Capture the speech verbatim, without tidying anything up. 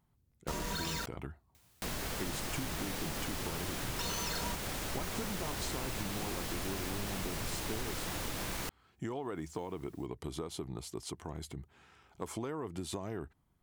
Everybody looked at her. It was too big and too bright. Why couldn't outside be more like a little room under the stairs? He already thought of it with a possessiveness that surprised him, a flare of desire